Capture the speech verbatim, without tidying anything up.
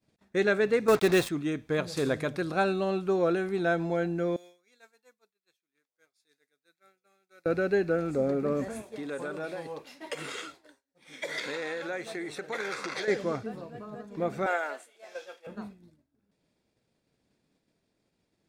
Il avait des bottes et des souliers percés, la cathédrale dans le dos, à le vilain moineau. Il avait des bottes et des souliers percés, la cathédrale dans le dos. Il a Et là, il ne sait pas les souffler, quoi. Mais enfin...